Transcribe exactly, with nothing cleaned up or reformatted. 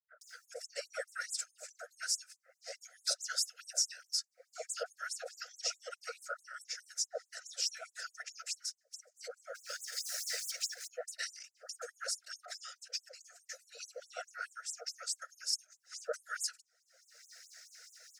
They'll take our price to avoid the rest of it. That's just the way it stands. Use up first of how much you want to pay for car insurance, and they'll show you coverage options. Take our five-year package to start today. Progressive dot com to twenty-four million drivers to trust Progressive. Progressive.